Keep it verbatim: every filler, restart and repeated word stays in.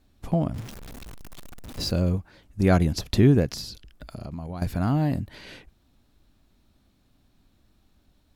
poem. So the audience of two, that's uh, my wife and I, and